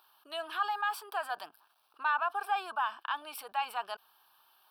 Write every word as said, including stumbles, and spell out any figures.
नोंहालाय मा सिन्था जादों? माबाफोर जायोबा आंनिसो दाय जागोन।